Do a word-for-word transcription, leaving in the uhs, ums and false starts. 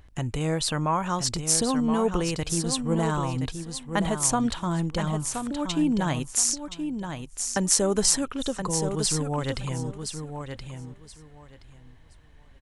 And there Sir Marhaus did so nobly that he was renowned, and had sometime down forty knights, and so the circlet of gold was rewarded him.